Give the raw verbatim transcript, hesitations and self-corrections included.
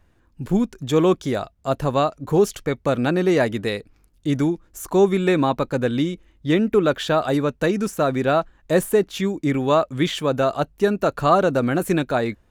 ಭೂತ್ ಜೊಲೋಕಿಯಾ ಅಥವಾ ಘೋಸ್ಟ್ ಪೆಪ್ಪರ್ನ ನೆಲೆಯಾಗಿದೆ, ಇದು ಸ್ಕೋವಿಲ್ಲೆ ಮಾಪಕದಲ್ಲಿ ಎಂಟು ಲಕ್ಷ ಐವತ್ತೈದು ಸಾವಿರ ಎಸ್ಎಚ್ಯು ಇರುವ ವಿಶ್ವದ ಅತ್ಯಂತ ಖಾರದ ಮೆಣಸಿನಕಾಯಿ.